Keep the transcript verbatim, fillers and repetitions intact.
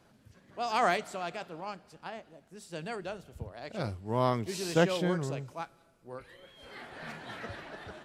Well, all right, so I got the wrong, t I, this is, I've never done this before, actually. Yeah, wrong Usually section. Usually the show works like clockwork.